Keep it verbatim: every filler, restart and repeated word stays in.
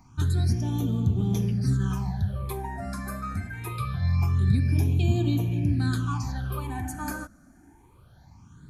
Just stand on one side, and you can hear it in my heart when I talk.